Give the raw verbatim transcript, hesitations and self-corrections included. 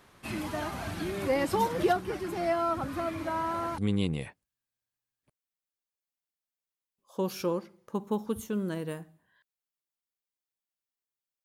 네, 손 기억해 주세요. 감사합니다. Изменения. Խոշոր փոփոխությունները